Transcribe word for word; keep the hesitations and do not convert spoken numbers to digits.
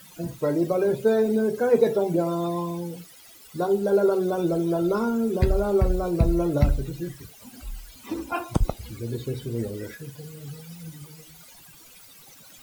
On peut aller par le Seine quand il tombe bien. La la la la la la la la la la la la la la la la. C'est tout de suite. Vous avez fait sourire, lâchez.